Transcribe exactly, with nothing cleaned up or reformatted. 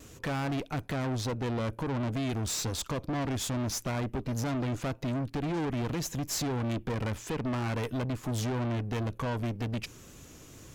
cali a causa del coronavirus. Scott Morrison sta ipotizzando infatti ulteriori restrizioni per fermare la diffusione del covid diciannove.